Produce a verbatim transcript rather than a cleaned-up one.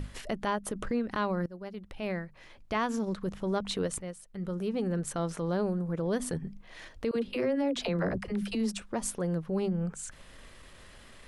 At that supreme hour, the wedded pair, dazzled with voluptuousness and believing themselves alone, were to listen. They would hear in their chamber a confused rustling of wings.